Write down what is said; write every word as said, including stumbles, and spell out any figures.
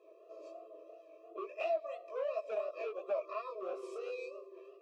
With every breath that I'm able to, I will sing